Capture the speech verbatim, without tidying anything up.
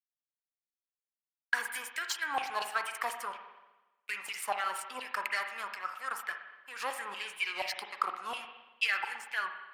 «А здесь точно можно разводить костер?» — поинтересовалась Ира, когда от мелкого хвороста уже занялись деревяшки покрупнее, и огонь стал